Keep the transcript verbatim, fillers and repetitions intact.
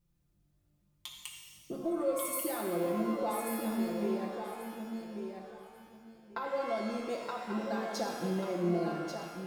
Mkpụrụ osisi a nwere nnukwu ahụhụ n'ime ya. Awọ nọ n'ime apụl na-acha mmemme.